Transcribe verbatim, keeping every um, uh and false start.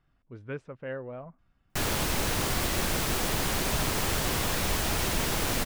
Was this a farewell?